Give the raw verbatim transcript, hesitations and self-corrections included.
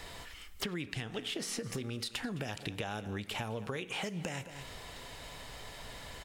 To repent, which just simply means turn back to God and recalibrate, head back